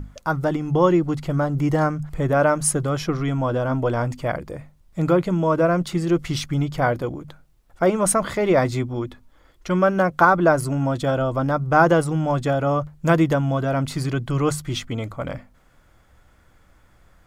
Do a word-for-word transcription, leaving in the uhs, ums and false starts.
اولین باری بود که من دیدم پدرم صداش رو روی مادرم بلند کرده. انگار که مادرم چیزی رو پیش بینی کرده بود. و این واسم خیلی عجیب بود. چون من نه قبل از اون ماجرا و نه بعد از اون ماجرا ندیدم مادرم چیزی رو درست پیش بینی کنه.